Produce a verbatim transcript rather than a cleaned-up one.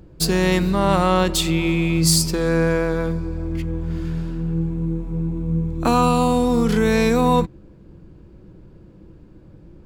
Sei Magister Aureo